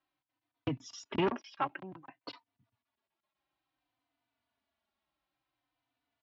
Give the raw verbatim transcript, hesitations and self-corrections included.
It's still sopping wet.